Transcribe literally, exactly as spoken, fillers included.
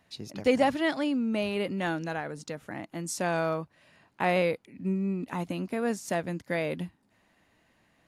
She's different. They definitely made it known that I was different. And so I, I think it was seventh grade.